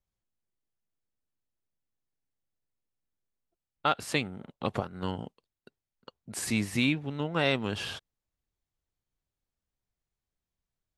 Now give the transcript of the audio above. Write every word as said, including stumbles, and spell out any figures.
Ah, sim, opa, não, decisivo não é, mas